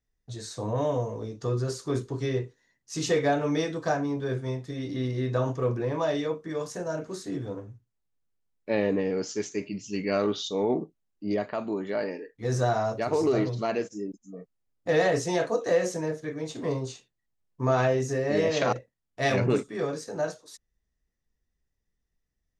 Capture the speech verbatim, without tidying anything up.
de som e todas essas coisas, porque se chegar no meio do caminho do evento e, e, e dar um problema, aí é o pior cenário possível, né? É, né? Vocês têm que desligar o som e acabou, já era. Já Exato, rolou isso exatamente. várias vezes, né? É, sim, acontece, né, frequentemente. Mas E é chato, é, é é um dos ruim. piores cenários possíveis.